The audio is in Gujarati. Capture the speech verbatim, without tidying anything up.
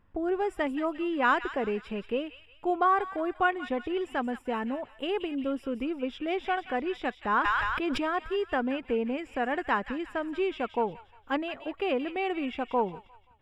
પૂર્વ સહયોગી યાદ કરે છે કે કુમાર કોઈ પણ જટિલ સમસ્યાનું એ બિંદુ સુધી વિશ્લેષણ કરી શકતા કે જ્યાંથી તમે તેને સરળતાથી સમજી શકો અને ઉકેલ મેળવી શકો.